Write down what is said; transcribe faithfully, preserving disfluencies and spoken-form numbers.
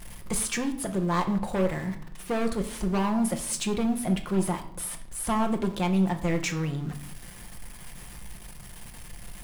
The streets of the Latin Quarter, filled with throngs of students and grisettes, saw the beginning of their dream.